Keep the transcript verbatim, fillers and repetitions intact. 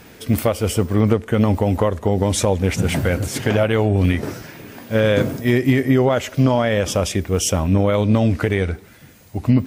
Me faço esta pergunta porque eu não concordo com o Gonçalo neste aspecto, se calhar é o único. Uh, eu, eu acho que não é essa a situação, não é o não querer. O que me